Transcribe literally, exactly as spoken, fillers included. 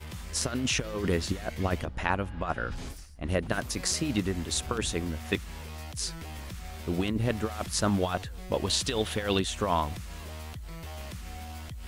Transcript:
Sun showed as yet like a pat of butter, and had not succeeded in dispersing the thick clouds. The wind had dropped somewhat, but was still fairly strong.